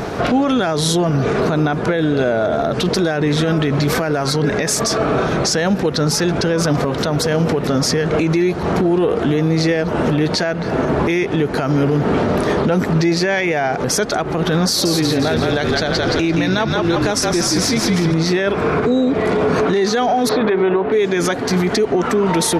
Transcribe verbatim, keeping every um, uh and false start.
Pour la zone qu'on appelle euh, toute la région de Difa, la zone Est, c'est un potentiel très important, c'est un potentiel hydrique pour le Niger, le Tchad et le Cameroun. Donc déjà, il y a cette appartenance sous-régionale du lac Tchad. Et maintenant, pour le cas spécifique du Niger, où les gens ont su développer des activités autour de ce